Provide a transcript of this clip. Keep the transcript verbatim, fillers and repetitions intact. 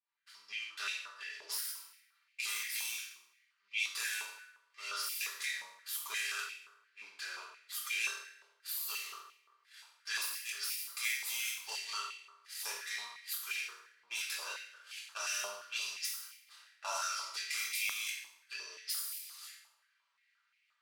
Newton